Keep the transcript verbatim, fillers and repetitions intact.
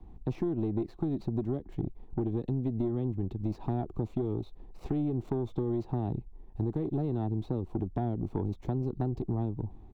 Assuredly, the exquisites of the Directory would have envied the arrangement of these high art coiffures, three and four stories high, and the great Leonard himself would have bowed before his transatlantic rival.